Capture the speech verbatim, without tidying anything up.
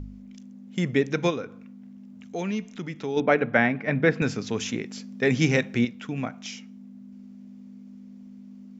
He bit the bullet, only to be told by the bank and business associates that he had paid too much.